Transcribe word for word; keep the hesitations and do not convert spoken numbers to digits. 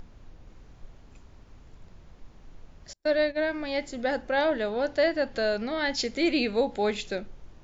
сорок грамм я тебя отправлю вот этот ну а четыре его почту